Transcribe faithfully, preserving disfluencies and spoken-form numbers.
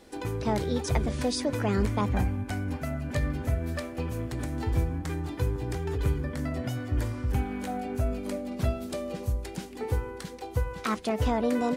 Coat each of the fish with ground pepper. After coating them,